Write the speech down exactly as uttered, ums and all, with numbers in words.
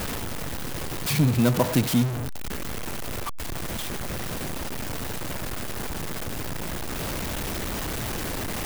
N'importe qui.